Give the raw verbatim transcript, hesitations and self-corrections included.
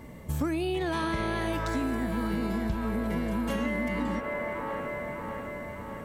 Free like